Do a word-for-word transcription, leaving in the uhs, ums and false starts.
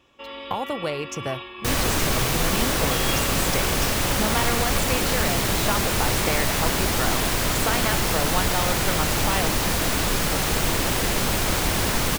all the way to the we just took a million orders state. No matter what stage you're in, Shopify's there to help you grow. Sign up for a one dollar per month trial.